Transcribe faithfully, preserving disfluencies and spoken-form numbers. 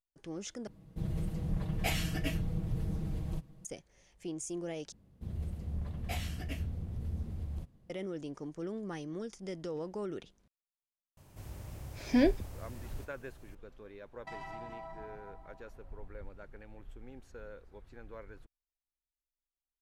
atunci când fiind singura echipă terenul din Câmpul Lung mai mult de două goluri. Hmm? Am discutat des cu jucătorii, aproape zilnic, această problemă. Dacă ne mulțumim să obținem doar rezultate